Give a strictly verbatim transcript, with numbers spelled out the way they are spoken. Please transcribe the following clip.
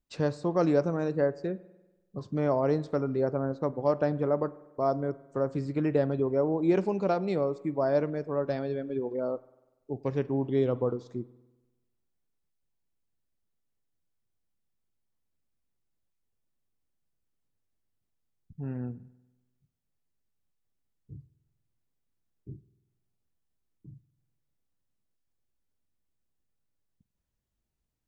छः सौ का लिया था मैंने शायद से। उसमें ऑरेंज कलर लिया था मैंने, उसका बहुत टाइम चला बट बाद में थोड़ा फिजिकली डैमेज हो गया। वो ईयरफोन खराब नहीं हुआ, उसकी वायर में थोड़ा डैमेज वैमेज हो गया, ऊपर से टूट गई रबड़ उसकी। हम्म।